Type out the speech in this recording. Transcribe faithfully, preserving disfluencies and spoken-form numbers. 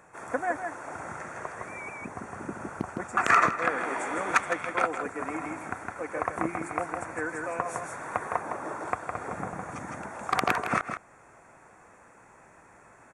Come here. Wait till you see it there. It's really tight curls, like an eighties, like an eighties woman's hairstyle.